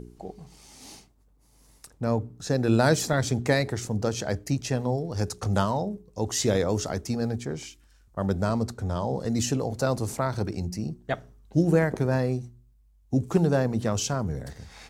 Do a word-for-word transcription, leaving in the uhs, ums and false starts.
komen? Nou, zijn de luisteraars en kijkers van Dutch I T Channel, het kanaal, ook C I O's, I T-managers, maar met name het kanaal. En die zullen ongetwijfeld een vraag hebben, Inti. Ja. Hoe werken wij, hoe kunnen wij met jou samenwerken?